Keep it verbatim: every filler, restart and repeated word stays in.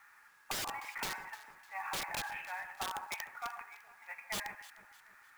Räumlichkeiten der Heilanstalt waren extra für diesen Zweck errichtet.